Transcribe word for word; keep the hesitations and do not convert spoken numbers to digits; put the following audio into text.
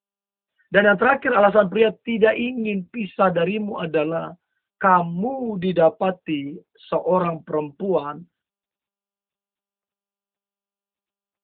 Dan yang terakhir, alasan pria tidak ingin pisah darimu adalah kamu didapati seorang perempuan